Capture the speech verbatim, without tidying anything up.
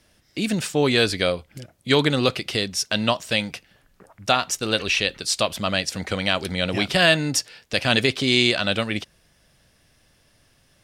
even four years ago, yeah. you're going to look at kids and not think, that's the little shit that stops my mates from coming out with me on a yeah. weekend. They're kind of icky and I don't really